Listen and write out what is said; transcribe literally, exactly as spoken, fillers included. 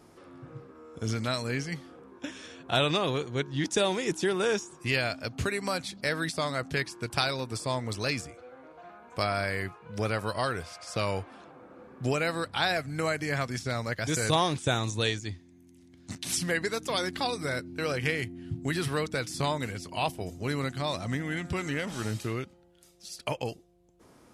Is it not lazy? I don't know. What, what you tell me. It's your list. Yeah, uh, pretty much every song I picked, the title of the song was Lazy by whatever artist. So whatever, I have no idea how these sound. Like I this said, this song sounds lazy. Maybe that's why they call it that. They're like, hey, we just wrote that song and it's awful. What do you want to call it? I mean, we didn't put any effort into it. Uh oh.